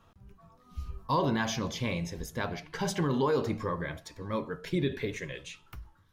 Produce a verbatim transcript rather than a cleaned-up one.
All the national chains have established customer loyalty programs to promote repeated patronage.